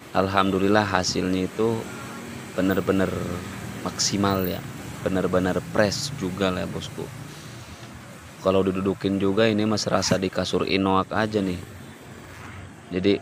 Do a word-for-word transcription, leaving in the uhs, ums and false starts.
alhamdulillah hasilnya itu bener-bener maksimal ya, bener-bener fresh juga lah bosku. Kalau didudukin juga ini mas rasa di kasur inoak aja nih. Jadi